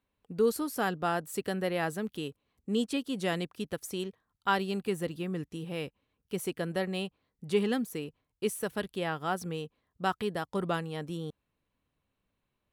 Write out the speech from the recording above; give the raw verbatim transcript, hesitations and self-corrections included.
دو سو سال بعد سکندر اعظم کے نیچے کی جانب کی تفصیل آرین کے ذریعے ملتی ہے کہ سکندر نے جہلم سے اس سفر کے آغاز میں باقیدہ قربانیاں دیں ۔